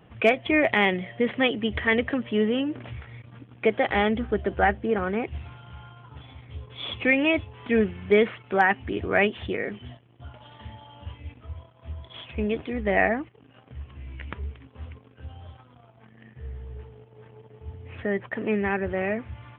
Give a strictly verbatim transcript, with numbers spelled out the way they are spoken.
Get your end. This might be kind of confusing. Get the end with the black bead on it. String it through this black bead right here. String it through there. So it's coming out of there.